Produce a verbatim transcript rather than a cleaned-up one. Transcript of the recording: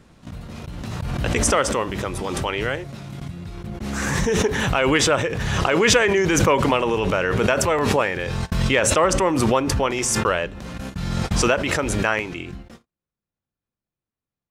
I think Starstorm becomes one twenty, right? I wish I I wish I knew this Pokemon a little better, but that's why we're playing it. Yeah, Starstorm's one twenty spread, so that becomes ninety.